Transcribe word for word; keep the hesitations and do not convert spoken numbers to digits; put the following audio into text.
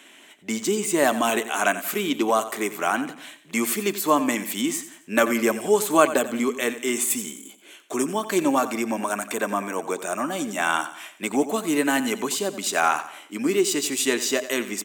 D Js aya mari Aaron Freed wa Cleveland, Dio Phillips wa Memphis na William Hoss wa W L A C. Kuri mwaka ino wa ngiri ĩmwe magana kenda ma mĩrongo ĩtano na inya niguo kwagĩire na nyĩmbo cia mbica imwe iria cia social cia Elvis